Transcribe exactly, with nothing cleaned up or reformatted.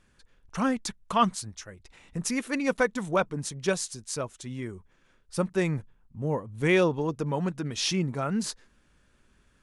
Try to concentrate and see if any effective weapon suggests itself to you. Something more available at the moment than machine guns.